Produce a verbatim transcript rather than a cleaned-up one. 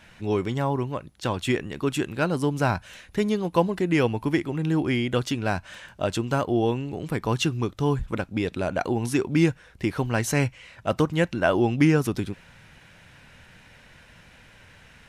ngồi với nhau, đúng không ạ? Trò chuyện những câu chuyện rất là rôm rả. Thế nhưng có một cái điều mà quý vị cũng nên lưu ý, đó chính là uh, chúng ta uống cũng phải có chừng mực thôi, và đặc biệt là đã uống rượu bia thì không lái xe. Uh, tốt nhất là uống bia rồi thì chúng